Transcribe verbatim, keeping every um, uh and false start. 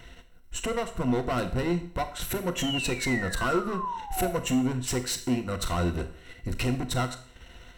Støt os på MobilePay, box femogtyve seks enogtredive, femogtyve seks enogtredive. Et kæmpe tak